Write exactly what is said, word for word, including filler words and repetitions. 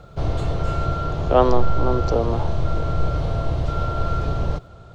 Ханна Монтана.